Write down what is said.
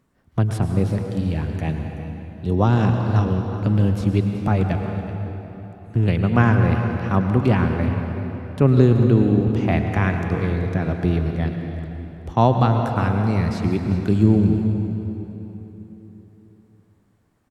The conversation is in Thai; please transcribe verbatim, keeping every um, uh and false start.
มันสำเร็จสักกี่อย่างกันหรือว่าเราดำเนินชีวิตไปแบบเหนื่อยมากๆเลยทำทุกอย่างเลยจนลืมดูแผนการของตัวเองแต่ละปีเหมือนกันเพราะบางครั้งเนี่ยชีวิตมันก็ยุ่ง